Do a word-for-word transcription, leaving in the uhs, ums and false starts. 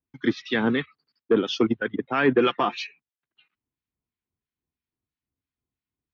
cristiane, della solidarietà e della pace.